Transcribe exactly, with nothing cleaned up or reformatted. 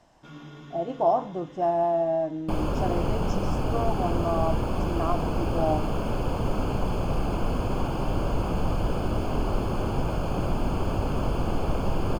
E ricordo che mm, c'era il registro con eh, tutti i nati tipo.